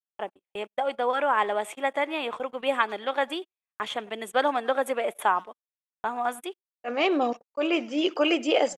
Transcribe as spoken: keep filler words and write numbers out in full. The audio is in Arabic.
عربي، يبدأوا يدوّروا على وسيلة تانية يخرجوا بيها عن اللغة دي، عشان بالنسبة لهم اللغة دي بقت صعبة، فاهمة قصدي؟ تمام، ما هو كل دي كل دي أسباب